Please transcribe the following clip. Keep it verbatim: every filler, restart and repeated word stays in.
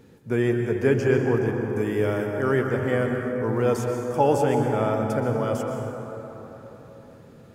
The, the digit or the, the uh, area of the hand or wrist causing uh, tendon laceration.